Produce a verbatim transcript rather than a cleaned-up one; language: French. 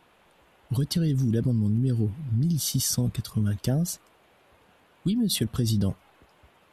Retirez-vous l'amendement numéro mille six cent quatre-vingt-quinze ? Oui, monsieur le président.